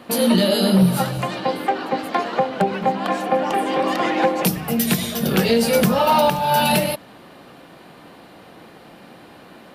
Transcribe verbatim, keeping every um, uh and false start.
to love. Raise your voice.